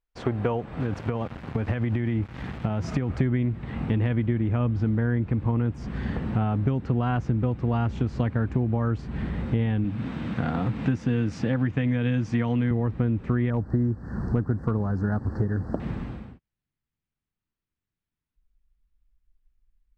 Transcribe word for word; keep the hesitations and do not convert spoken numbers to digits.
We've built, it's built with heavy-duty uh, steel tubing and heavy-duty hubs and bearing components, uh, built to last and built to last just like our toolbars. And uh, this is everything that is the all-new Orthman three L P liquid fertilizer applicator.